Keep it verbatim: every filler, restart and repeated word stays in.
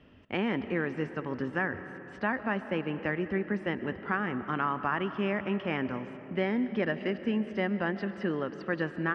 and irresistible desserts. Start by saving thirty-three percent with Prime on all body care and candles. Then get a fifteen stem bunch of tulips for just nine dollars.